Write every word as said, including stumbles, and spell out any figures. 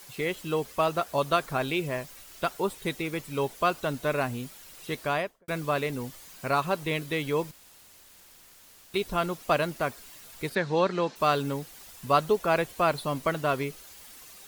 ਵਿਸ਼ੇਸ਼ ਲੋਕਪਾਲ ਦਾ ਅਹੁਦਾ ਖਾਲੀ ਹੈ ਤਾਂ ਉਸ ਸਥਿਤੀ ਵਿੱਚ ਲੋਕਪਾਲ ਤੰਤਰ ਰਾਹੀਂ ਸ਼ਿਕਾਇਤ ਕਰਨ ਵਾਲੇ ਨੂੰ ਰਾਹਤ ਦੇਣ ਦੇ ਯੋਗ ਖਾਲੀ ਥਾਂ ਨੂੰ ਭਰਨ ਤੱਕ ਕਿਸੇ ਹੋਰ ਲੋਕਪਾਲ ਨੂੰ ਵਾਧੂ ਕਾਰਜਭਾਰ ਸੌਂਪਣ ਦਾ ਵੀ